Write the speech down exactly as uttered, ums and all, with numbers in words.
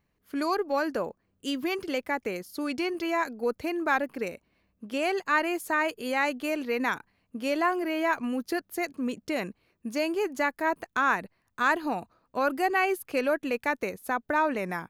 Floorball ᱫᱚ event ᱞᱮᱠᱟᱛᱮ Sweden ᱨᱮᱭᱟᱜ ᱜᱳᱛᱷᱮᱱᱵᱟᱨᱜ ᱨᱮ ᱜᱮᱞ ᱟᱨᱮ ᱥᱟᱭ ᱮᱭᱟᱭ ᱜᱮᱞ ᱨᱮᱱᱟᱜ ᱜᱮᱞᱟᱝ ᱨᱮᱭᱟᱜ ᱢᱩᱪᱟᱹᱫ ᱥᱮᱫ ᱢᱤᱫᱴᱟᱝ ᱡᱮᱜᱮᱫ ᱡᱟᱠᱟᱛ ᱟᱨ ᱟᱨᱦᱚᱸ ᱚᱨᱜᱟᱱᱟᱭᱤᱡ ᱠᱷᱮᱞᱳᱰ ᱞᱮᱠᱟᱛᱮ ᱥᱟᱯᱲᱟᱣ ᱞᱮᱱᱟ ᱾